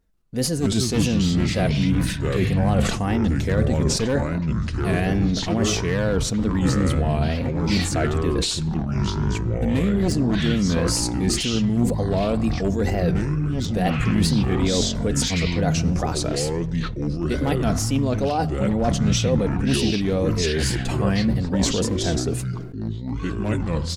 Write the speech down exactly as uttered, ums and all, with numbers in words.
This is a decision that we've taken a lot of time and care to consider, and I want to share some of the reasons why we decided to do this. The main reason we're doing this is to remove a lot of the overhead that producing video puts on the production process. It might not seem like a lot when you're watching the show, but producing video is time and resource intensive. It might not